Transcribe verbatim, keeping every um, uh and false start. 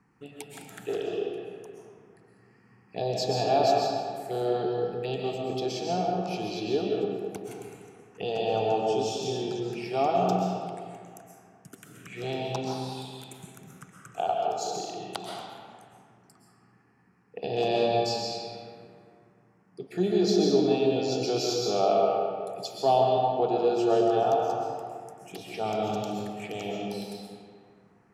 And it's going to ask for the name of petitioner, which is you. And we'll just use John James Appleseed. And the previous legal name is just, uh, it's from what it is right now, which is John James